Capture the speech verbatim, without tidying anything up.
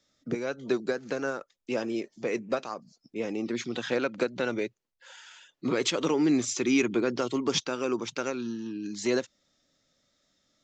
بجد بجد انا يعني بقيت بتعب. يعني انت مش متخيله، بجد انا بقيت ما بقتش اقدر اقوم من السرير، بجد على طول بشتغل وبشتغل زياده.